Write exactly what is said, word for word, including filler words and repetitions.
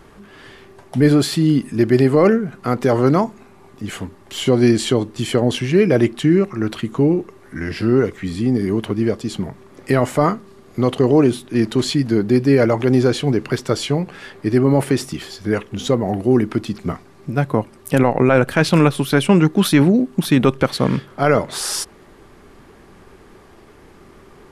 mais aussi les bénévoles intervenants. Ils font sur, des, sur différents sujets, la lecture, le tricot, le jeu, la cuisine et autres divertissements. Et enfin, notre rôle est, est aussi de, d'aider à l'organisation des prestations et des moments festifs. C'est-à-dire que nous sommes en gros les petites mains. D'accord. Alors, la, la création de l'association, du coup, c'est vous ou c'est d'autres personnes? Alors,